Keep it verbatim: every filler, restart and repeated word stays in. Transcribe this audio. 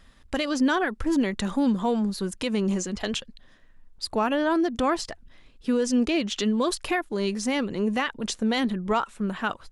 But it was not our prisoner to whom Holmes was giving his attention. Squatted on the doorstep, he was engaged in most carefully examining that which the man had brought from the house.